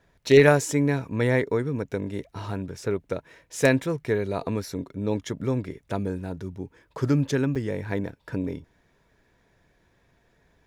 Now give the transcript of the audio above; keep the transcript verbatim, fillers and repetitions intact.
ꯆꯦꯔꯥꯁꯤꯡꯅ ꯃꯌꯥꯏ ꯑꯣꯏꯕ ꯃꯇꯝꯒꯤ ꯑꯍꯥꯟꯕ ꯁꯔꯨꯛꯇ ꯁꯦꯟꯇ꯭ꯔꯦꯜ ꯀꯦꯔꯂꯥ ꯑꯃꯁꯨꯡ ꯅꯣꯡꯆꯨꯞꯂꯣꯝꯒꯤ ꯇꯥꯃꯤꯜ ꯅꯥꯗꯨꯕꯨ ꯈꯨꯗꯨꯝ ꯆꯟꯂꯝꯕ ꯌꯥꯏ ꯍꯥꯏꯅ ꯈꯪꯅꯩ꯫